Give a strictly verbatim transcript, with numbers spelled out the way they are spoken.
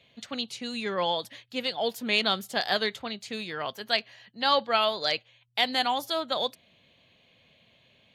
twenty-two-year-old giving ultimatums to other twenty-two-year-olds. It's like, no, bro. Like, and then also the ult-